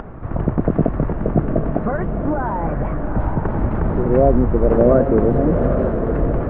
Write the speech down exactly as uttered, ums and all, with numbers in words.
First blood. Ладненько, ворвалась уже.